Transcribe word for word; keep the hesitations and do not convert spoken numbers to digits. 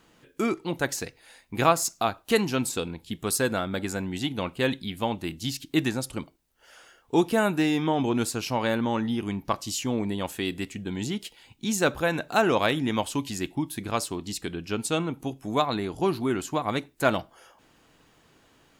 eux ont accès grâce à Ken Johnson, qui possède un magasin de musique dans lequel il vend des disques et des instruments. Aucun des membres ne sachant réellement lire une partition ou n'ayant fait d'études de musique, ils apprennent à l'oreille les morceaux qu'ils écoutent grâce aux disques de Johnson pour pouvoir les rejouer le soir avec talent.